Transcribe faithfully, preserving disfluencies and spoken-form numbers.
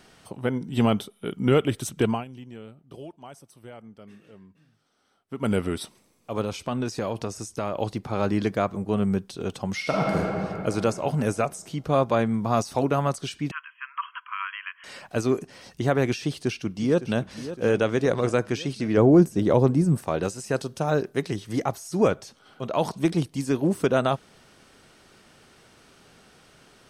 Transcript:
Wenn jemand äh, nördlich des, der Main-Linie droht, Meister zu werden, dann ähm, wird man nervös. Aber das Spannende ist ja auch, dass es da auch die Parallele gab im Grunde mit äh, Tom Starke. Also dass auch ein Ersatzkeeper beim H S V damals gespielt hat, ist ja noch eine Parallele. Also ich habe ja Geschichte studiert, Geschichte ne? Studiert, äh, da wird ja aber gesagt, Geschichte wiederholt sich, auch in diesem Fall. Das ist ja total, wirklich, wie absurd. Und auch wirklich diese Rufe danach.